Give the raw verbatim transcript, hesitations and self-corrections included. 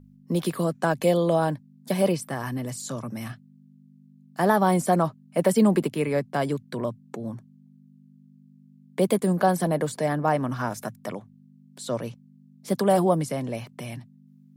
Nikki kohottaa kelloaan ja heristää hänelle sormea. Älä vain sano, että sinun piti kirjoittaa juttu loppuun. Petetyn kansanedustajan vaimon haastattelu. Sori, se tulee huomiseen lehteen.